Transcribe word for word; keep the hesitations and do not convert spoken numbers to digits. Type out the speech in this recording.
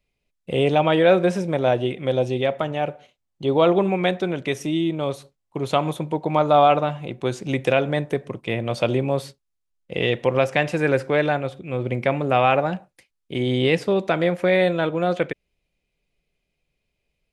Eh, la mayoría de las veces me, la lle- me las llegué a apañar. Llegó algún momento en el que sí nos cruzamos un poco más la barda y pues literalmente porque nos salimos eh, por las canchas de la escuela, nos, nos brincamos la barda y eso también fue en algunas repeticiones